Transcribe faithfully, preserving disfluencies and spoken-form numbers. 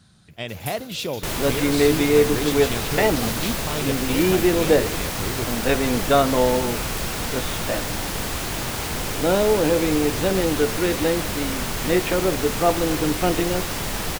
And Head and Shoulders that you may be able to withstand in the evil day, having done all to stand. Now, having examined at great length the nature of the problem confronting us,